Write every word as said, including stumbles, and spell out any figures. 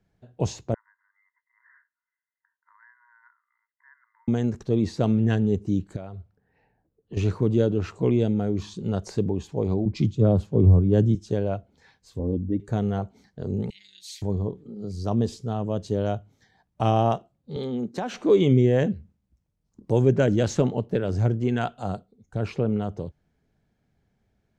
ospravedlniť. Moment, ktorý sa mňa netýka, že chodia do školy a majú nad sebou svojho učiteľa, svojho riaditeľa, svojho dekana, svojho zamestnávateľa. A ťažko im je povedať, ja som odteraz hrdina a kašlem na to.